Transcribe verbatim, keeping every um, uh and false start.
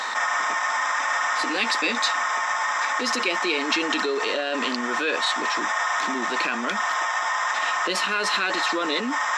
So the next bit is to get the engine to go um, in reverse, which will move the camera. This has had its run in